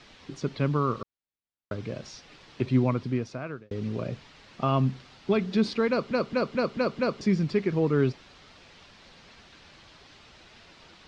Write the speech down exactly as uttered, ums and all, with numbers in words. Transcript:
September, or, I guess, if you want it to be a Saturday anyway. Um, like just straight up, nope, nope, nope, nope, nope. Season ticket holders